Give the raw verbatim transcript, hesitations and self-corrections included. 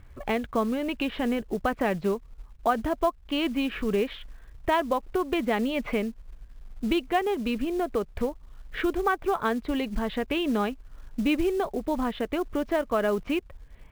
and কমিউনিকেশনের উপাচার্য অধ্যাপক কে জি সুরেশ তার বক্তব্যে জানিয়েছেন, বিজ্ঞানের বিভিন্ন তথ্য শুধুমাত্র আঞ্চলিক ভাষাতেই নয়, বিভিন্ন উপভাষাতেও প্রচার করা উচিত